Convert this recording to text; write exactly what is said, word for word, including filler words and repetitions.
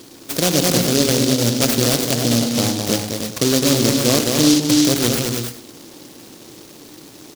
La strada procedeva in linea quasi retta fino al campo, collegando Dortmund e Torino.